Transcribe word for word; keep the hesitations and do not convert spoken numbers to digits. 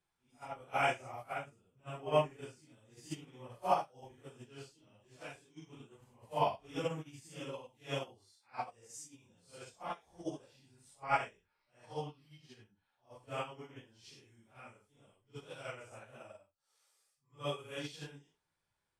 these type of guys are offensive. Number one, because, you know, they secretly want to fuck, or because they just, you know, they try to Google them from afar. But you don't really see a lot of girls out there seeing them. So it's quite cool that she's inspired a whole legion of young women and shit who kind of, you know, look at her as like a motivation